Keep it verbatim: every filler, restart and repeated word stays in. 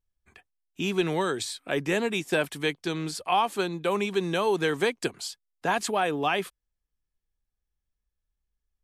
Even worse, identity theft victims often don't even know they're victims. That's why life